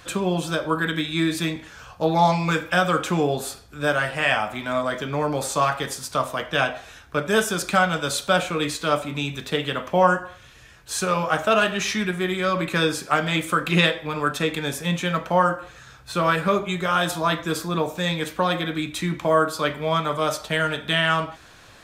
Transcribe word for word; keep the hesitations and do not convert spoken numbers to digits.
tools that we're going to be using along with other tools that I have, you know, like the normal sockets and stuff like that. But this is kind of the specialty stuff you need to take it apart. So I thought I'd just shoot a video because I may forget when we're taking this engine apart. So I hope you guys like this little thing. It's probably going to be two parts, like one of us tearing it down